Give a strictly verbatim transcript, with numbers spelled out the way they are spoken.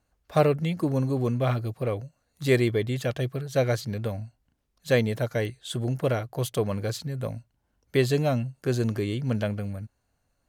भारतनि गुबुन-गुबुन बाहागोफोराव जेरैबायदि जाथायफोर जागासिनो दं, जायनि थाखाय सुबुंफोरा खस्ट मोनगासिनो दं, बेजों आं गोजोन गैयै मोनदांदोंमोन।